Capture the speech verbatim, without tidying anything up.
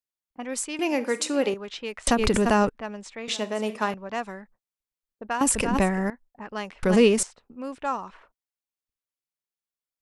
and receiving a gratuity which he accepted without demonstration of any kind whatever, the basket-bearer, at length released, moved off.